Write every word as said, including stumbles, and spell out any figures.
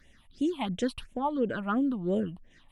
He had just followed around the world,